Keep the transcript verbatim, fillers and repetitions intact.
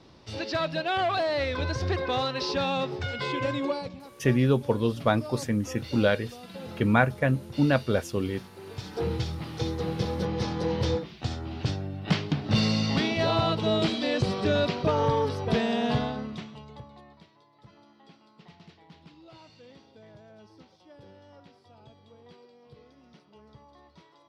Cedido por dos bancos semicirculares que marcan una plazoleta.